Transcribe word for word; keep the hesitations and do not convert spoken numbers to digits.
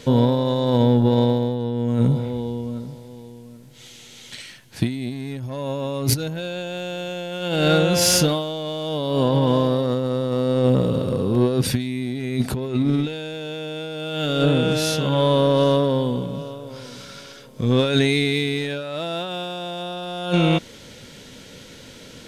في هذه الساعة وفي كل ساعة وليا